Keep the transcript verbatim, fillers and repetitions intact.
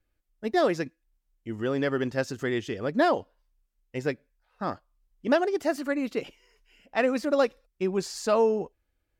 Like, no. He's like, you've really never been tested for A D H D? I'm like, no. And he's like, huh, you might want to get tested for A D H D. And it was sort of like, it was so